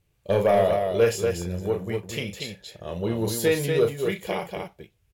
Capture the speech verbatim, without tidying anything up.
of our lessons and what we teach. Um, we will send you a free copy